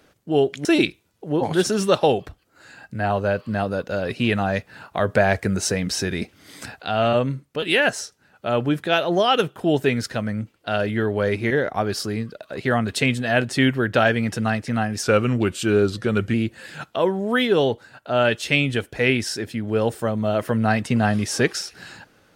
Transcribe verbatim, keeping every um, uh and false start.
we'll see. We'll, awesome. This is the hope. Now that now that uh, he and I are back in the same city, um, but yes. Uh, we've got a lot of cool things coming uh, your way here. Obviously, uh, here on the Change in Attitude, we're diving into nineteen ninety-seven, which is going to be a real uh, change of pace, if you will, from uh, from nineteen ninety-six.